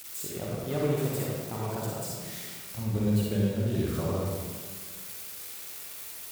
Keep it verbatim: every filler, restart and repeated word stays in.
Я, я бы не хотел там оказаться. Там бы на тебя не надели халат.